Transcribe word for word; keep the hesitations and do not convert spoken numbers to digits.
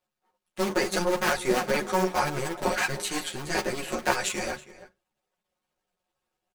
东北交通大学为中华民国时期存在的一所大学。